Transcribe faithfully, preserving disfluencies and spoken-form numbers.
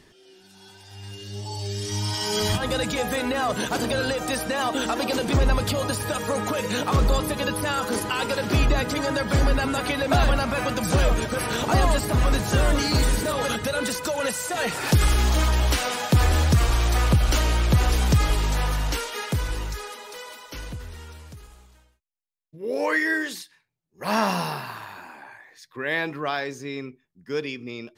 I'm gonna give in now, I'm gonna live this now. I'm gonna be when I'ma kill this stuff real quick. I'ma go take it to town, cause I gotta be that king in the ring when I'm knocking them out when I'm back with the real. Cause I am just up on the journey, you just know that I'm just going insane. Warriors rise. Grand rising. Good evening.